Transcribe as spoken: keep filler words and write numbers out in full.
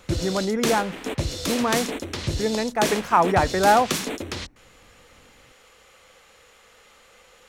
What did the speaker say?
ในวันนี้หรือยังรู้ไหมเรื่องนั้นกลายเป็นข่าวใหญ่ไปแล้ว